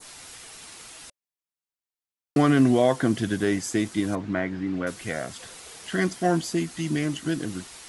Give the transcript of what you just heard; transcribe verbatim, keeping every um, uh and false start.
Everyone, and welcome to today's Safety and Health Magazine webcast. Transform safety management and